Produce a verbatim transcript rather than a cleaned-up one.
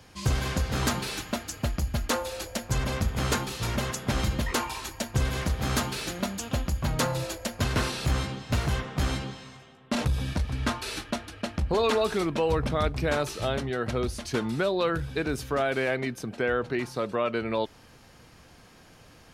Hello and welcome to the Bulwark Podcast. I'm your host, Tim Miller. It is Friday. I need some therapy, so I brought in an old